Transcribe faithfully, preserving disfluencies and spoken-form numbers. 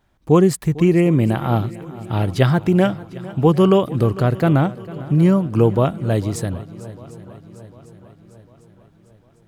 ᱯᱚᱨᱤᱥᱛᱷᱤᱛᱤ ᱨᱮ ᱢᱮᱱᱟᱜᱼᱟ ᱟᱨ ᱡᱟᱦᱟᱸ ᱛᱤᱱᱟᱹᱜ ᱵᱚᱫᱚᱞᱚᱜ ᱫᱚᱨᱠᱟᱨ ᱠᱟᱱᱟ ᱱᱤᱭᱳᱼᱜᱞᱳᱵᱟᱞᱟᱭᱡᱮᱥᱚᱱ